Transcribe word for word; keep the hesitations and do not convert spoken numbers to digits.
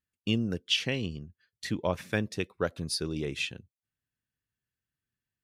in the chain to authentic reconciliation.